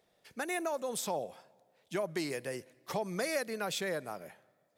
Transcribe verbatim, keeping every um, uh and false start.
Men en av dem sa, jag ber dig, kom med dina tjänare